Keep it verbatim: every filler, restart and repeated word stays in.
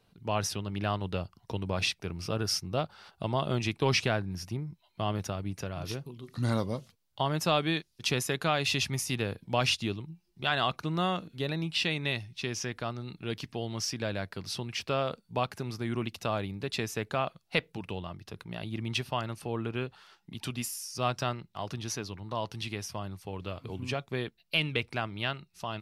Barcelona, Milano'da konu başlıklarımız arasında. Ama öncelikle hoş geldiniz diyeyim. Ahmet abi, İlter abi. Hoş bulduk. Merhaba. Ahmet abi, C S K eşleşmesiyle başlayalım. Yani aklına gelen ilk şey ne? C S K'nın rakip olmasıyla alakalı. Sonuçta baktığımızda Euroleague tarihinde C S K hep burada olan bir takım. Yani yirminci Final Four'ları, Itudis zaten altıncı sezonunda altıncı kez Final Four'da olacak. Hı. Ve en beklenmeyen Final